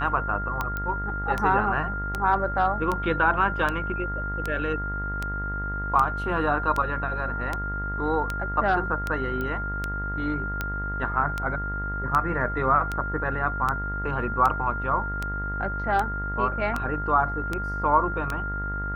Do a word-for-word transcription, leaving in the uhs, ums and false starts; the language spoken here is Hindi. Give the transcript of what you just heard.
मैं बताता हूँ आपको कैसे हाँ जाना है। हाँ बताओ। देखो, केदारनाथ जाने के लिए सबसे पहले पाँच छः हजार का बजट अगर है तो अच्छा सबसे सस्ता यही है कि यहाँ अगर यहाँ भी रहते हो आप, सबसे पहले आप पाँच से हरिद्वार पहुँच जाओ। अच्छा और ठीक है। हरिद्वार से फिर सौ रुपए में